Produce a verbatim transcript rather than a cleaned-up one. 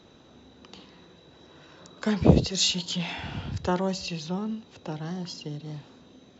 компьютерщики второй сезон вторая серия